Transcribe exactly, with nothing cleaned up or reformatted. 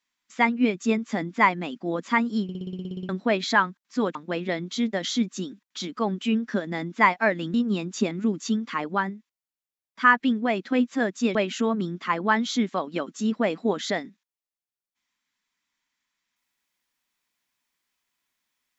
三月间曾在美国参议院会上作广为人知的示警，指共军可能在二零二一年前入侵台湾。他并未推测借位说明台湾是否有机会获胜。